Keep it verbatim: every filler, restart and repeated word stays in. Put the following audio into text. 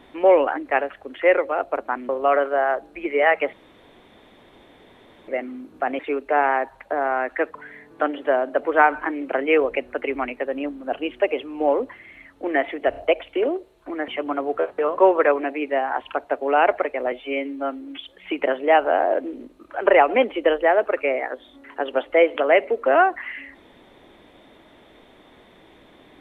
molt encara es conserva, per tant, a l'hora d'idear aquesta va néixer ciutat eh, que, doncs de, de posar en relleu aquest patrimoni que tenia un modernista, que és molt una ciutat tèxtil, una, amb una vocació que obre una vida espectacular perquè la gent doncs, s'hi trasllada, realment s'hi trasllada perquè es, es vesteix de l'època.